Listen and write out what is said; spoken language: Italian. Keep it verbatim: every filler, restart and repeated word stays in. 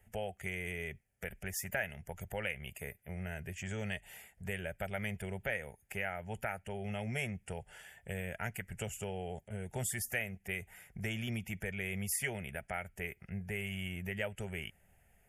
poche perplessità e non poche polemiche, una decisione del Parlamento europeo che ha votato un aumento eh, anche piuttosto eh, consistente dei limiti per le emissioni da parte dei, degli autoveicoli.